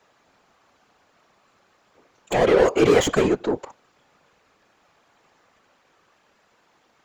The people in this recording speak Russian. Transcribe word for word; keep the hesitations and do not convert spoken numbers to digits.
орел и решка ютуб